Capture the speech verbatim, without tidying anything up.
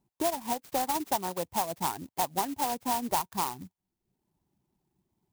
Get a head start on summer with Peloton at one peloton dot com.